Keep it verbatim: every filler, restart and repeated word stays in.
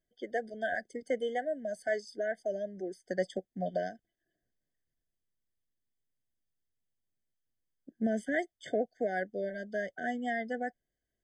ki de bunlar aktivite değil ama masajlar falan bu sitede çok moda. Masaj çok var bu arada. Aynı yerde bak